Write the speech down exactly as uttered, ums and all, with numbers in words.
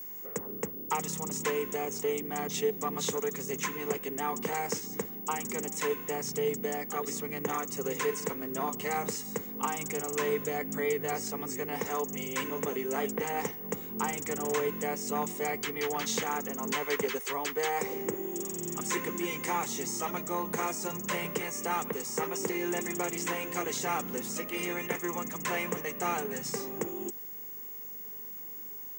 I just wanna stay bad, stay mad, chip on my shoulder cause they treat me like an outcast. I ain't gonna take that, stay back, I'll be swinging hard till the hits come in all caps. I ain't gonna lay back, pray that someone's gonna help me, ain't nobody like that. I ain't gonna wait, that's all fact, give me one shot and I'll never get the throne back. I'm sick of being cautious, I'ma go cause something, can't stop this. I'ma steal everybody's lane, call it shoplift. Sick of hearing everyone complain when they thoughtless.